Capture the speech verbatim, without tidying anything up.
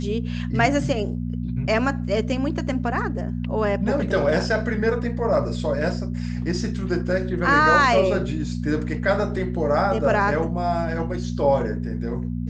Mas assim, uhum. é uma, é, tem muita temporada? Ou é Não, então, temporada? Essa é a primeira temporada. Só essa, esse True Detective é legal Ai. por causa disso, entendeu? Porque cada temporada, temporada. É, uma, é uma história, entendeu?